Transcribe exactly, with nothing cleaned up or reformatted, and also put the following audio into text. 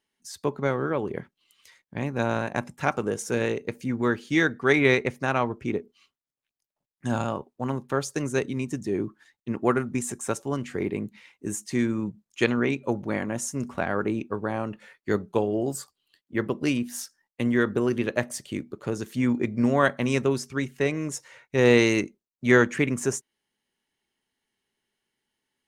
spoke about earlier, right? Uh, at the top of this, uh, if you were here, great. If not, I'll repeat it. Uh, one of the first things that you need to do in order to be successful in trading is to generate awareness and clarity around your goals, your beliefs, and your ability to execute. Because if you ignore any of those three things, uh, your trading system